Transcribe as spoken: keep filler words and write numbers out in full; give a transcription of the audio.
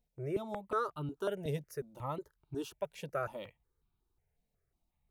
नियमों का अंतर्निहित सिद्धांत निष्पक्षता है।